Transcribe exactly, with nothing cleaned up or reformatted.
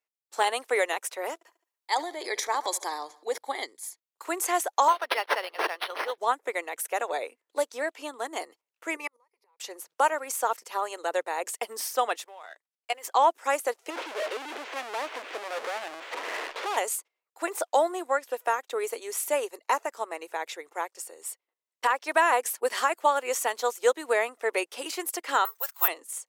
Planning for your next trip? Elevate your travel style with Quince. Quince has all the jet-setting essentials you'll want for your next getaway, like European linen, premium luggage options, buttery soft Italian leather bags, and so much more. And it's all priced at fifty to eighty percent less than similar brands. Plus, Quince only works with factories that use safe and ethical manufacturing practices. Pack your bags with high-quality essentials you'll be wearing for vacations to come with Quince.